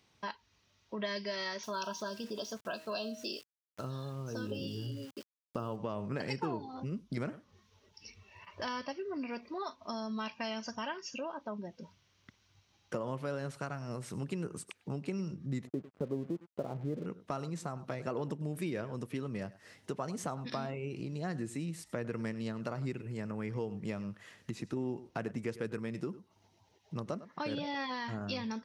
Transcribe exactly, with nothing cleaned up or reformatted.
udah agak selaras lagi, tidak sefrekuensi. Oh sorry. Iya. Paham paham. Nah tapi itu kalau, hmm, gimana? Uh, tapi menurutmu uh, Marvel yang sekarang seru atau enggak tuh? Kalau Marvel yang sekarang mungkin mungkin di satu itu terakhir paling sampai, kalau untuk movie ya, untuk film ya, itu paling sampai ini aja sih, Spider-Man yang terakhir yang No Way Home, yang di situ ada tiga Spider-Man itu. Nonton? Oh iya, nah. Iya nonton.